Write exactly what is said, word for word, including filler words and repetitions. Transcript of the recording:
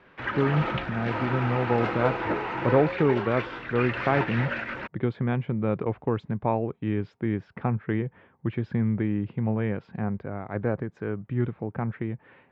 experience, and I didn't know about that. But also that's very exciting, because he mentioned that, of course, Nepal is this country which is in the Himalayas, and uh, I bet it's a beautiful country,